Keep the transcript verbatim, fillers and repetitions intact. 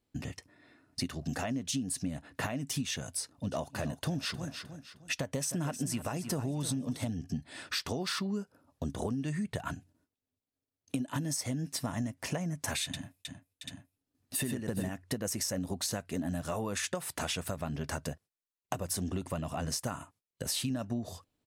Sie trugen keine Jeans mehr, keine T-Shirts und auch keine Turnschuhe. Stattdessen hatten sie weite Hosen und Hemden, Strohschuhe und runde Hüte an. In Annes Hemd war eine kleine Tasche. Philipp bemerkte, dass sich sein Rucksack in eine raue Stofftasche verwandelt hatte. Aber zum Glück war noch alles da. Das China-Buch,